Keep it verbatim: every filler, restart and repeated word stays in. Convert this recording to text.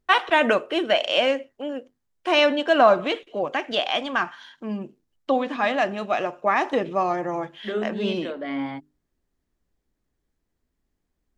phát ra được cái vẻ ừ, theo như cái lời viết của tác giả, nhưng mà ừ, tôi thấy là như vậy là quá tuyệt vời rồi. Tại Đương nhiên vì rồi bà.